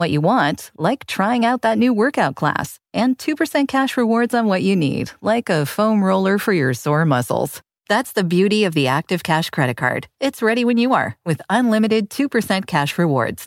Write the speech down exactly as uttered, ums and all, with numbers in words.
what you want, like trying out that new workout class, and two percent cash rewards on what you need, like a foam roller for your sore muscles. That's the beauty of the Active Cash credit card. It's ready when you are, with unlimited two percent cash rewards.